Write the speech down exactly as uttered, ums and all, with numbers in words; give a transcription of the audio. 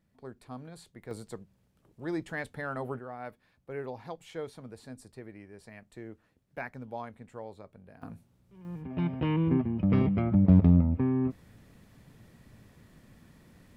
tumness because it's a really transparent overdrive, but it'll help show some of the sensitivity of this amp too, back in the volume controls up and down.